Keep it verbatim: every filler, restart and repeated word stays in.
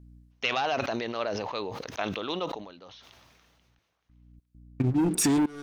te va a dar también horas de juego, tanto el uno como el dos. Sí,